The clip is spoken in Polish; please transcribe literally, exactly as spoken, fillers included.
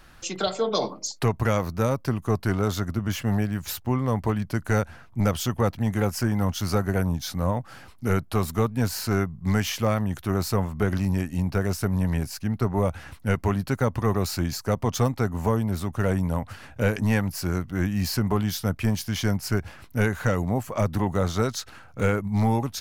trafią do nas. To prawda, tylko tyle, że gdybyśmy mieli wspólną politykę na przykład migracyjną czy zagraniczną, to zgodnie z myślami, które są w Berlinie i interesem niemieckim, to była polityka prorosyjska, początek wojny z Ukrainą, Niemcy i symboliczne pięć tysięcy hełmów, a druga rzecz, mur,